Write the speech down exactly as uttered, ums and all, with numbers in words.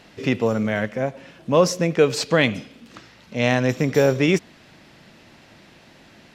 people in America, most think of spring, and they think of the